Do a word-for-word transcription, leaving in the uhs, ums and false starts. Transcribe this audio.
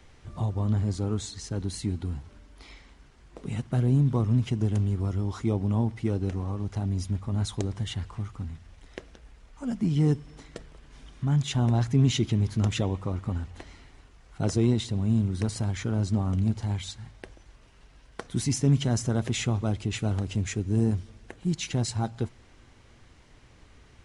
آبان هزار و سیصد و سی و دو. باید برای این بارونی که داره میباره و خیابونا و پیاده روها رو تمیز میکنه از خدا تشکر کنیم. حالا دیگه من چند وقتی میشه که میتونم شبا کار کنم. فضای اجتماعی این روزا سرشار از ناامنی و ترسه. تو سیستمی که از طرف شاه بر کشور حاکم شده هیچ کس حق